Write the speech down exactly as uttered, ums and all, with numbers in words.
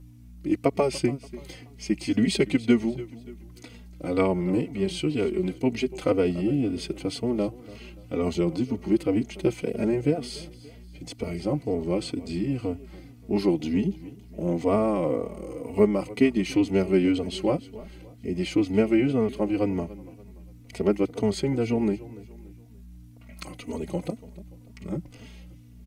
et pas passer. C'est que lui s'occupe de vous. Alors, mais bien sûr, il y a, on n'est pas obligé de travailler de cette façon-là. Alors, je leur dis, vous pouvez travailler tout à fait à l'inverse. J'ai dit, par exemple, on va se dire, aujourd'hui, on va euh, remarquer des choses merveilleuses en soi et des choses merveilleuses dans notre environnement. Ça va être votre consigne de la journée. Alors, tout le monde est content. Hein?